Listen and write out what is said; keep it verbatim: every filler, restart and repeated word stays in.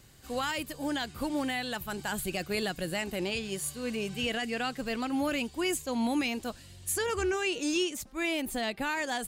White, una comunella fantastica, quella presente negli studi di Radio Rock per Marmore in questo momento. Sono con noi gli Sprints, Carla